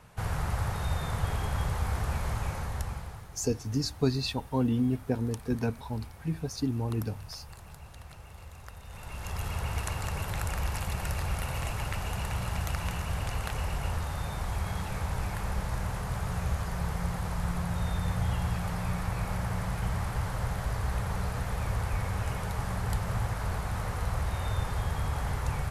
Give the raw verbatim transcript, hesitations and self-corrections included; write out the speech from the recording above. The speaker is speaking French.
Cette disposition en ligne permettait d'apprendre plus facilement les danses.